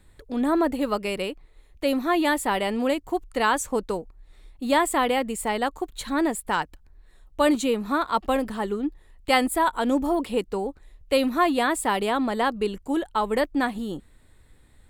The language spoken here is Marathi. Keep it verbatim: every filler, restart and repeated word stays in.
उन्हामध्ये वगैरे, तेव्हा या साड्यांमुळे खूप त्रास होतो. या साड्या दिसायला खूप छान असतात, पण जेव्हा आपण घालून त्यांचा अनुभव घेतो तेव्हा या साड्या मला बिलकुल आवडत नाही.